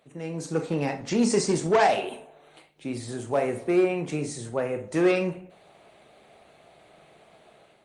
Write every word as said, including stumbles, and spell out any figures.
Evenings looking at Jesus' way, Jesus' way of being, Jesus' way of doing.